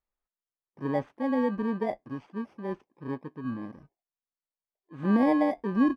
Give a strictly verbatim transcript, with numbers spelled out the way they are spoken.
Приласкала я друга до свой связь крокотом мэра. Знала, вир